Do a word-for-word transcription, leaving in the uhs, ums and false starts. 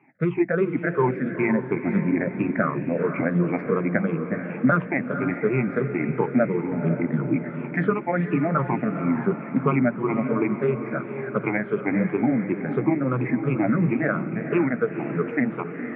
I suoi talenti precoci li tiene, per così dire, in campo, cioè li usa sporadicamente, ma aspetta che l'esperienza e il tempo lavorino dentro di lui. Ci sono poi i non autoprodigio, i quali maturano con lentezza, attraverso esperienze multiple, secondo una disciplina non lineare e un repertorio senza